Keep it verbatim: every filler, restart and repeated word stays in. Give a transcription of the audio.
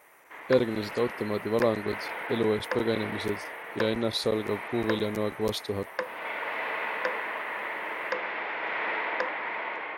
Järgnesid automaadivalangud, elu eest põgenemised ja ennastsalgav puuviljanoaga vastuhakk.